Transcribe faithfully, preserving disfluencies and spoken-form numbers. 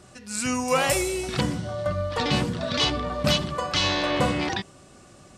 It's away.